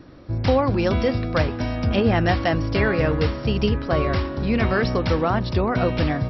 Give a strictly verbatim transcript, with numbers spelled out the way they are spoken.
four-wheel disc brakes, A M F M stereo with C D player, universal garage door opener,